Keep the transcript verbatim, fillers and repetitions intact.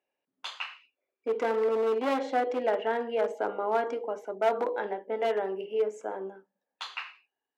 Nitamnunulia shati la rangi ya samawati kwa sababu anapenda rangi hiyo sana.